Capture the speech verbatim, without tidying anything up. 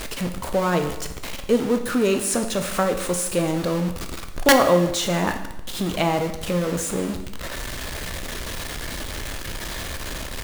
kept quiet. It would create such a frightful scandal. Poor old chap, he added carelessly.